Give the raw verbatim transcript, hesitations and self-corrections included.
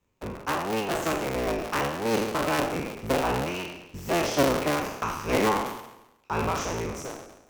אני נסעתי מהם, אני פגעתי, ואני זה שלוקח אחריות על מה שאני עושה.